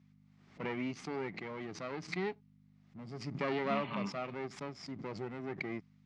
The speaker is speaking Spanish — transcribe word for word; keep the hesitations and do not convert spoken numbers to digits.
previsto de que, oye, ¿sabes qué? No sé si te ha llegado a pasar de estas situaciones de que